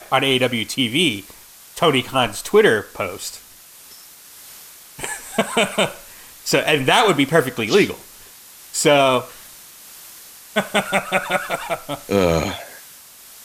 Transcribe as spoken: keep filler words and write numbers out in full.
on A E W T V, Tony Khan's Twitter post. So, and that would be perfectly legal. So, uh.